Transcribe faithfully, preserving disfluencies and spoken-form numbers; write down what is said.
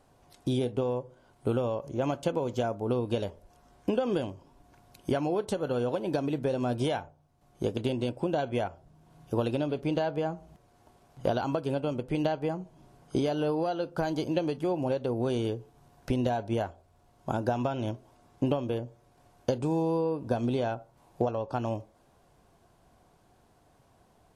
yedo lolo yama tebe oja bolo gele ndombe yama wotebe do yogoni gamili bele magia yakidende kunda bia yogole genombe pinda bia yala ambage ngadombe pinda bia yala wal kanje ndombe jo molede we pinda bia magambane ndombe edu gamilia walo kano